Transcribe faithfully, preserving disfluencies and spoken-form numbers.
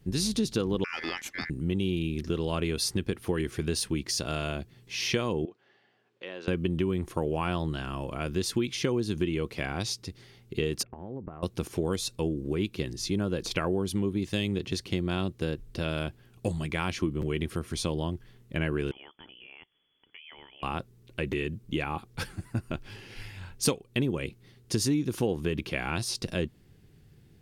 This is just a little mini little audio snippet for you for this week's uh, show, as I've been doing for a while now. Uh, this week's show is a video cast. It's all about The Force Awakens. You know, that Star Wars movie thing that just came out that, uh, oh my gosh, we've been waiting for for so long. And I really a lot. I did, yeah. So anyway, to see the full vidcast, uh,